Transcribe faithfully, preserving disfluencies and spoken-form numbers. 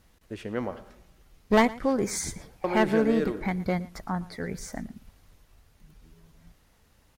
Deixei minha marca. Blackpool is heavily dependent on tourism.